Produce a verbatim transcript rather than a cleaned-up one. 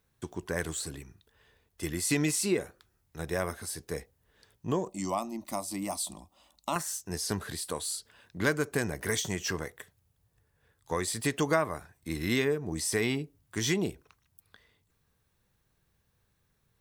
тук от Ерусалим. Ти ли си Месия? Надяваха се те. Но Йоан им каза ясно: аз не съм Христос. Гледате на грешния човек. Кой си ти тогава? Илия, Мойсей? Кажи ни.